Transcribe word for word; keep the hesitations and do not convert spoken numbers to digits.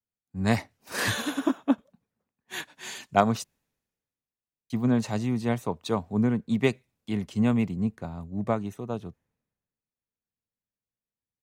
네. 남은 시... 기분을 좌지우지할 수 없죠. 오늘은 이백 일 기념일이니까 우박이 쏟아졌